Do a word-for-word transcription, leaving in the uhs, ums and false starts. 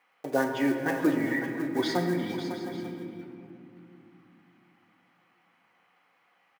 d'un Dieu inconnu au singulier.